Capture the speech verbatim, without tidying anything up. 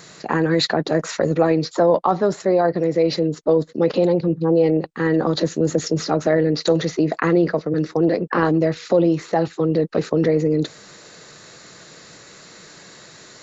and Irish Guide Dogs for the Blind. So of those three organisations, both My Canine Companion and Autism Assistance Dogs Ireland don't receive any government funding. Um, they're fully self-funded by fundraising and